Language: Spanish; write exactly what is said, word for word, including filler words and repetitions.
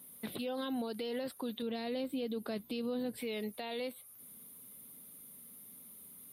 a modelos culturales y educativos occidentales.